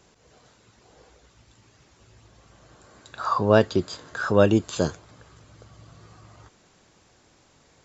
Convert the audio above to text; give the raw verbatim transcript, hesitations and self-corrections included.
хватит хвалиться